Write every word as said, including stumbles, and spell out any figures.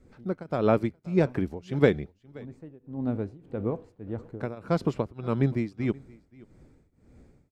να καταλάβει τι ακριβώς συμβαίνει. Καταρχάς, προσπαθούμε να μην διεισδύουμε